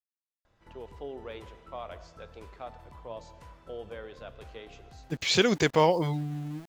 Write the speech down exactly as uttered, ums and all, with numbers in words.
to a full range of products that can cut across all various applications. Et puis c'est là où tes parents, où